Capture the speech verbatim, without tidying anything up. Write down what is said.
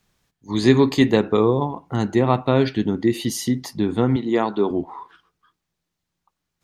Vous évoquez d'abord un dérapage de nos déficits de vingt milliards d'euros.